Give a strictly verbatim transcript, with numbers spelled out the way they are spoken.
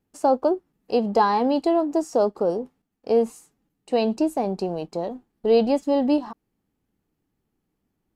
circle. If diameter of the circle is twenty centimeter, radius will be